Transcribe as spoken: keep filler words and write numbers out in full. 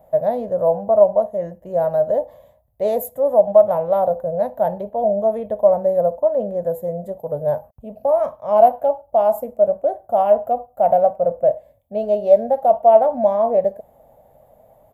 இது ரொம்ப ரொம்ப ஹெல்த்தியானது, டேஸ்ட்டும் ரொம்ப நல்லா இருக்குங்க. கண்டிப்பாக உங்கள் வீட்டு குழந்தைகளுக்கும் நீங்கள் இதை செஞ்சு கொடுங்க. இப்போ அரை கப் பாசிப்பருப்பு, கால் கப் கடலைப்பருப்பு, நீங்கள் எந்த கப்பால் மாவு எடுக்க